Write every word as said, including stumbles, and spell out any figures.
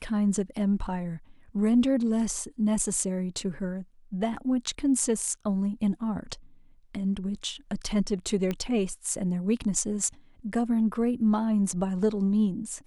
kinds of empire rendered less necessary to her that which consists only in art, and which, attentive to their tastes and their weaknesses, govern great minds by little means.